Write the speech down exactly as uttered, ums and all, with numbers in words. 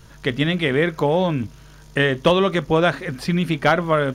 que tienen que ver con eh, todo lo que pueda significar